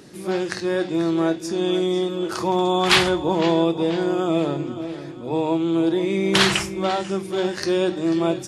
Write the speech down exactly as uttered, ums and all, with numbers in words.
به خدمت این خانواده‌ام عمریست وقف خدمت